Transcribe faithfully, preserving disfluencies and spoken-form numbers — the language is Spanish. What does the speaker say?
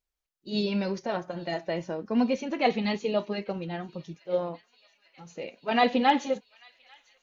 y me gusta bastante hasta eso. Como que siento que al final sí lo pude combinar un poquito, no sé. Bueno, al final sí es.